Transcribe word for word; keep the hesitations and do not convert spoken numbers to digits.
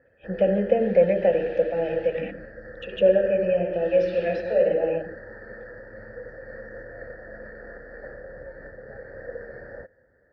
Interneten denetarik topa daiteke, txotxolokeria eta gezur asko ere bai.